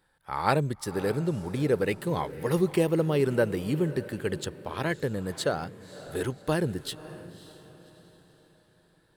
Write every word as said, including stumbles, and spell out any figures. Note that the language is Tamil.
ஆரம்பிச்சதுல இருந்து முடியுற வரைக்கும் அவ்வளவு கேவலமா இருந்த அந்த ஈவென்டுக்கு கிடைச்ச பாராட்ட நினைச்சா வெறுப்பா இருந்துச்சு.